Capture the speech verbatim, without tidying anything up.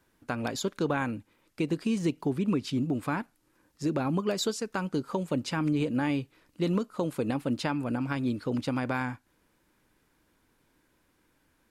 tăng lãi suất cơ bản kể từ khi dịch cô vít mười chín bùng phát. Dự báo mức lãi suất sẽ tăng từ không phần trăm như hiện nay lên mức không phẩy năm phần trăm vào năm hai nghìn không trăm hai mươi ba.